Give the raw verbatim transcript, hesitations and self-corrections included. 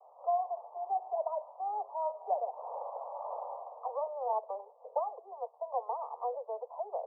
Golden Sugar said I sure as hell did it. I run your app, why being a single mom, I deserve a pay raise.